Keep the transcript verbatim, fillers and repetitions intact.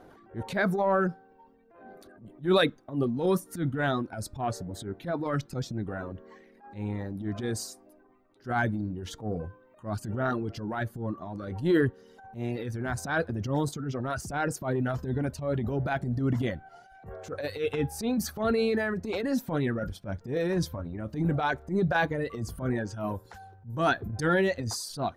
Your Kevlar, you're like on the lowest to the ground as possible. So your Kevlar is touching the ground, and you're just dragging your skull across the ground with your rifle and all that gear. And if they're not sat if the drone instructors are not satisfied enough, they're gonna tell you to go back and do it again. It, it seems funny and everything. It is funny in retrospect. It is funny, you know. Thinking back, thinking back at it is funny as hell. But during it, it sucked.